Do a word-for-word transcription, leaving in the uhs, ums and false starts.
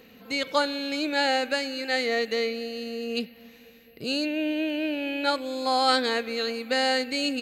مصدقا لما بين يديه إن الله بعباده